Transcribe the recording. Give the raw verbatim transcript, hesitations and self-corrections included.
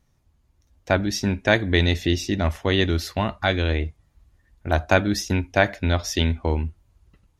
Tabusintac bénéficie d'un foyer de soins agréé, la Tabusintac Nursing Home.